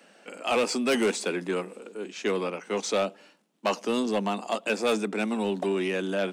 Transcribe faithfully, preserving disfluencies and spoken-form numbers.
arasında gösteriliyor şey olarak. Yoksa baktığın zaman esas depremin olduğu yerler